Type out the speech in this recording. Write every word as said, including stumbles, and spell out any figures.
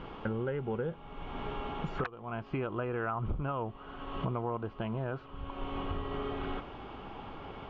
and labeled it so that when I see it later I'll know what in the world this thing is.